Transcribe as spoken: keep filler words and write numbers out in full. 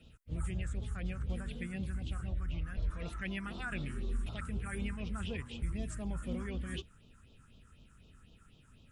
Ludzie nie są w stanie odkładać pieniędzy na czarną godzinę. Polska nie ma armii. W takim kraju nie można żyć. Jedyne co nam oferują to jest